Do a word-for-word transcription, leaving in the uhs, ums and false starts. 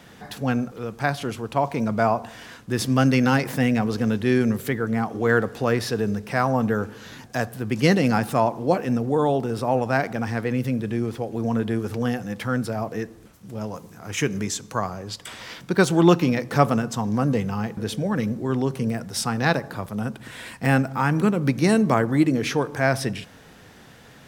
When the pastors were talking about this Monday night thing I was going to do and figuring out where to place it in the calendar, at the beginning I thought, what in the world is all of that going to have anything to do with what we want to do with Lent? And it turns out it, well, I shouldn't be surprised, because we're looking at covenants on Monday night. This morning we're looking at the Sinaitic covenant, and I'm going to begin by reading a short passage.